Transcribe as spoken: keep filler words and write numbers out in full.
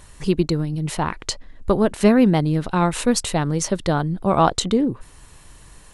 he be doing, in fact, but what very many of our first families have done or ought to do.